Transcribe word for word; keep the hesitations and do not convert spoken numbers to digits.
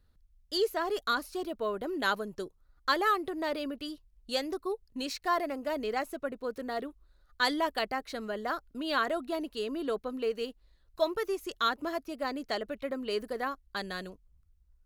ఈసారి ఆశ్చర్యపోవడం నావంతు, అలా అంటున్నారేమిటి, ఎందుకు, నిష్కారణంగా నిరాశపడిపోతున్నారు, అల్లా కటాక్షంవల్ల మీ ఆరోగ్యానికేమీ లోపంలేదే, కొంపదీసి ఆత్మహత్యగాని తలపెట్టడం లేదుగదా, అన్నాను.